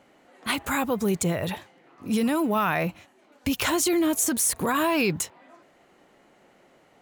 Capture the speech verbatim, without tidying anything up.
I probably did. You know why? Because you're not subscribed.